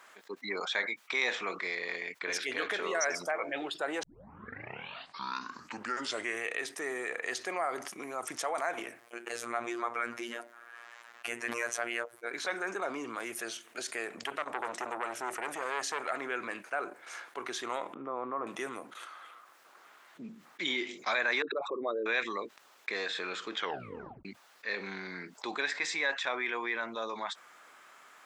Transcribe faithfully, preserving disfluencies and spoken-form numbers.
Tío, o sea, ¿qué, qué es lo que crees es que, que yo quería estar, me gustaría... ¿Tú piensas que este, este no ha, no ha fichado a nadie? Es la misma plantilla que tenía Xavi, exactamente la misma. Y dices, es que yo tampoco entiendo cuál es la diferencia, debe ser a nivel mental, porque si no, no, no lo entiendo. Y, a ver, hay otra forma de verlo, que se lo escucho. Eh, ¿Tú crees que si a Xavi le hubieran dado más